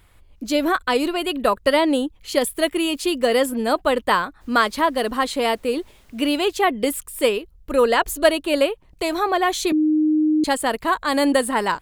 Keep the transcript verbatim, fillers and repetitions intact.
जेव्हा आयुर्वेदिक डॉक्टरांनी शस्त्रक्रियेची गरज न पडता माझ्या गर्भाशयातील ग्रीवेच्या डिस्कचे प्रोलॅप्स बरे केले तेव्हा मला शिंपल्यासारखा आनंद झाला.